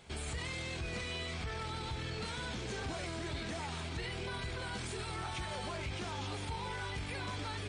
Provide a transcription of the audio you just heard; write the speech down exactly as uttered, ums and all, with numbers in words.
Wake me up. Did my blood to run. I can't wake up. Before I come